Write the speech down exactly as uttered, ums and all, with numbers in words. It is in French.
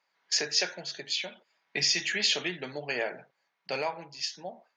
Cette circonscription est située sur l'île de Montréal, dans l'arrondissement